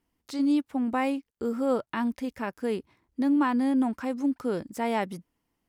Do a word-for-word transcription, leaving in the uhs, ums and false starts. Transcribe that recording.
ट्रिनि फंबाय ओहो आं थैखाखै नों मानो नंखाय बुंखो जाया बिद.